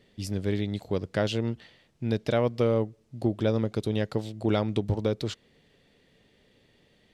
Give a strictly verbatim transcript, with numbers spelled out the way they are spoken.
изневерили никога. Да кажем, не трябва да го гледаме като някакъв голям добродетел.